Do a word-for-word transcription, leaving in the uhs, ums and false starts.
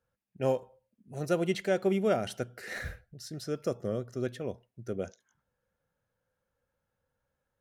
No, Honza Vodička jako vývojář, tak musím se zeptat, no, jak to začalo u tebe?